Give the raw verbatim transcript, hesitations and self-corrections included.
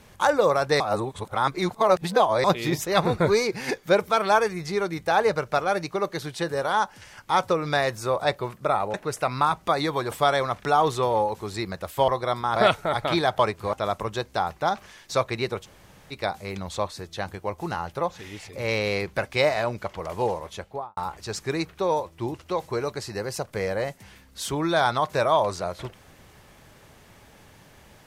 Allora adesso oggi siamo qui per parlare di Giro d'Italia, per parlare di quello che succederà a Tolmezzo. Ecco, bravo, questa mappa, io voglio fare un applauso così metaforogrammato a chi l'ha poi ricordata, l'ha progettata. So che dietro e non so se c'è anche qualcun altro, sì, sì. Eh, perché è un capolavoro. Cioè qua c'è scritto tutto quello che si deve sapere sulla Notte Rosa, su